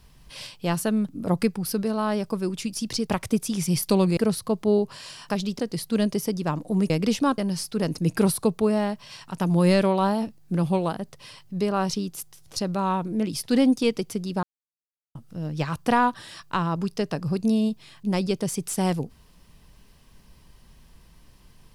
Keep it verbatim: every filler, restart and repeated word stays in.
Já jsem roky působila jako vyučující při prakticích z histologie mikroskopu. Každý ty studenty se dívám u mikroskopu. Když má ten student mikroskopuje a ta moje role mnoho let byla říct třeba, milí studenti, teď se dívám na játra a buďte tak hodní, najděte si cévu.